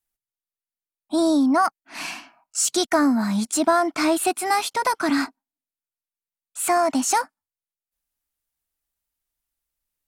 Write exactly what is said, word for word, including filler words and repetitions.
いいの。指揮官は一番大切な人だから。そうでしょ？